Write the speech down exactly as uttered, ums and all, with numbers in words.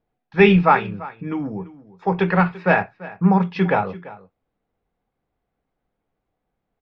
Ddeufaen, nhw, ffotograffau, Mhortiwgal.